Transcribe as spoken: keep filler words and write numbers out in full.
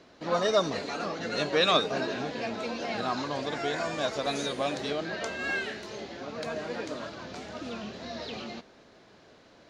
అనేదమ్మా ఏం పెయిన్ అది నేను అమ్మడం అందరూ పెయిన్ అమ్మ ఎసరంగా చెప్పాలని జీవన్